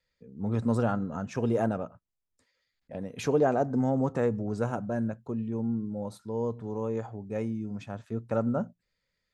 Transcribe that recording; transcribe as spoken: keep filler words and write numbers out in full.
من وجهة نظري عن عن شغلي انا بقى. يعني شغلي على قد ما هو متعب وزهق بقى انك كل يوم مواصلات ورايح وجاي ومش عارف ايه والكلام ده،